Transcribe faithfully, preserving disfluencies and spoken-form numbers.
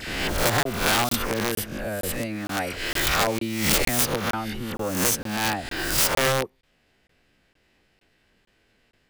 the whole brown Twitter uh, thing, and like how we cancel brown people and this and that. So